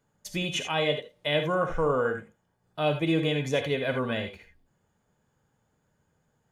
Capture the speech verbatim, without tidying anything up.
speech I had ever heard a video game executive ever make.